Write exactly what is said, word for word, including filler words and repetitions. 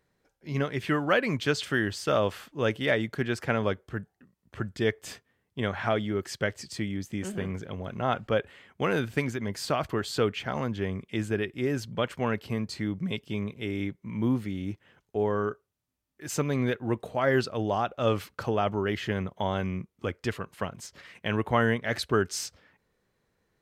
You know, if you're writing just for yourself, like, yeah, you could just kind of like pre- predict, you know, how you expect to use these mm-hmm. things and whatnot. But one of the things that makes software so challenging is that it is much more akin to making a movie or something that requires a lot of collaboration on like different fronts and requiring experts